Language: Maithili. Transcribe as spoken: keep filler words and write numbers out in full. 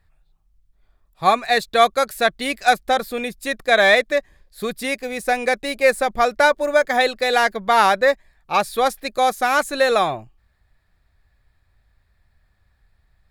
हम स्टॉकक सटीक स्तर सुनिश्चित करैत, सूचीक विसङ्गतिकेँ सफलतापूर्वक हल कयलाक बाद आश्वस्ति क साँस लेलहुँ।